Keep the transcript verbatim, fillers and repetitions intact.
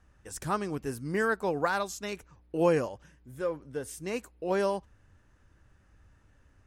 is coming with this miracle rattlesnake oil. The the snake oil